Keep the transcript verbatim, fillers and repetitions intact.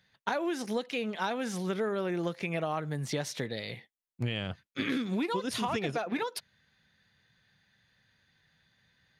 I was looking. I was literally looking at Ottomans yesterday. Yeah, we don't well, talk about. Is, we don't.